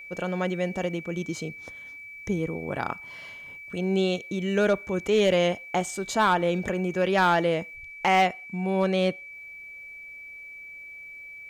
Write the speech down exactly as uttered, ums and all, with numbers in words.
potranno mai diventare dei politici per ora. Quindi il loro potere è sociale, è imprenditoriale, è monetario.